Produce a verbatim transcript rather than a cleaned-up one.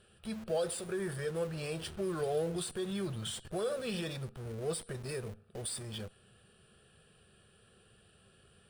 que pode sobreviver no ambiente por longos períodos. Quando ingerido por um hospedeiro, ou seja,